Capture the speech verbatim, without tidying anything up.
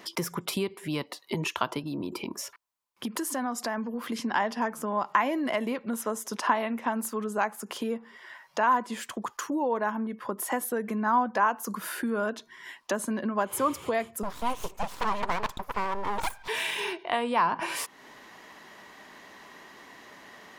diskutiert wird in Strategie-Meetings. Gibt es denn aus deinem beruflichen Alltag so ein Erlebnis, was du teilen kannst, wo du sagst, okay, da hat die Struktur oder haben die Prozesse genau dazu geführt, dass ein Innovationsprojekt so richtig durch Feuerwehr gefahren ist? Äh, ja.